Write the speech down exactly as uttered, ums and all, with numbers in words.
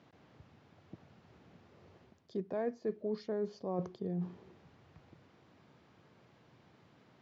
китайцы кушают сладкие